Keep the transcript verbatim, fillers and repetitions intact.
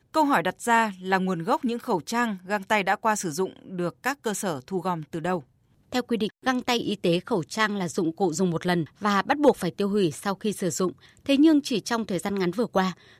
Câu hỏi đặt ra là nguồn gốc những khẩu trang, găng tay đã qua sử dụng được các cơ sở thu gom từ đâu? Theo quy định, găng tay y tế, khẩu trang là dụng cụ dùng một lần và bắt buộc phải tiêu hủy sau khi sử dụng. Thế nhưng chỉ trong thời gian ngắn vừa qua,